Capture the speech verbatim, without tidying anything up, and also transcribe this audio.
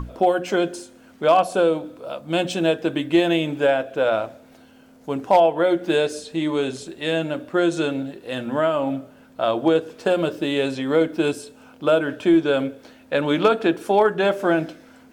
portraits. We also mentioned at the beginning that uh, when Paul wrote this, he was in a prison in Rome uh, with Timothy as he wrote this letter to them. And we looked at four different